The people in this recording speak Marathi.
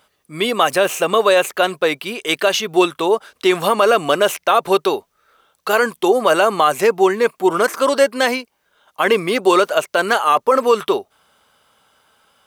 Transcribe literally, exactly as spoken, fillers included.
मी माझ्या समवयस्कांपैकी एकाशी बोलतो तेव्हा मला मनस्ताप होतो, कारण तो मला माझे बोलणे पूर्णच करू देत नाही आणि मी बोलत असताना आपण बोलतो.